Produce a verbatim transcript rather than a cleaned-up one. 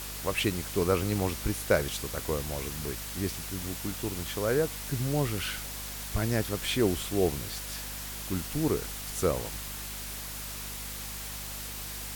вообще никто даже не может представить, что такое может быть. Если ты двукультурный человек, ты можешь понять вообще условность культуры в целом.